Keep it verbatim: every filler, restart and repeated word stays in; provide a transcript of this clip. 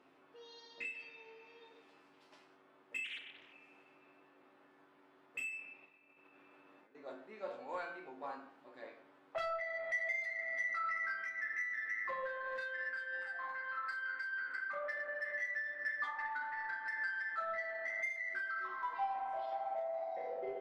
呢個呢個同 O M D 冇關 ，OK。